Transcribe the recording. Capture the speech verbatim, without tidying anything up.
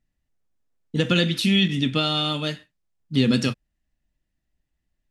Il a pas l'habitude, il est pas. Ouais, il est amateur.